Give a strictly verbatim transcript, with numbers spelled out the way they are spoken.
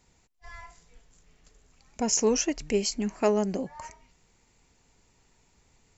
послушать песню холодок